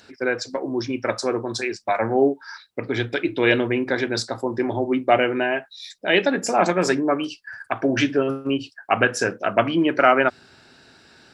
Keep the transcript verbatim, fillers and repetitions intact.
které třeba umožní pracovat dokonce i s barvou, protože to, i to je novinka, že dneska fonty mohou být barevné. A je tady celá řada zajímavých a použitelných abeced. A baví mě právě na